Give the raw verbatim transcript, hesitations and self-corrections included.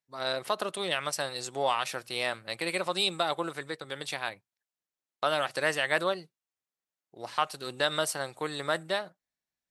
آه، فترة طويلة يعني مثلا أسبوع عشر أيام يعني كده كده فاضيين بقى كله في البيت ما بيعملش حاجة. فأنا رحت رازع جدول وحاطط قدام مثلا كل مادة